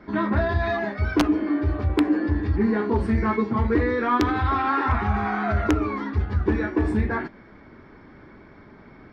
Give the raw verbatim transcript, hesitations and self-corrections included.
E a torcida do Palmeiras. E a torcida.